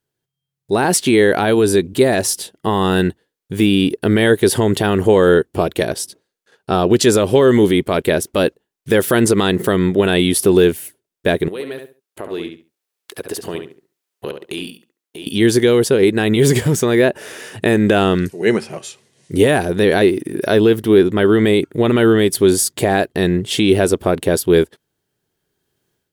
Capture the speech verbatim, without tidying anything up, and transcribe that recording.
Last year, I was a guest on the America's Hometown Horror podcast, uh, which is a horror movie podcast, but they're friends of mine from when I used to live back in Weymouth, probably at this point, what, eight, eight years ago or so, eight, nine years ago, something like that. And um, Weymouth house. Yeah, they, I I lived with my roommate. One of my roommates was Kat, and she has a podcast with